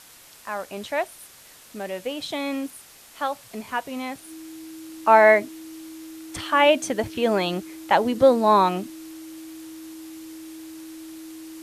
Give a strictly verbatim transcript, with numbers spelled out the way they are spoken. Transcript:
Our interests, motivations, health, and happiness are tied to the feeling that we belong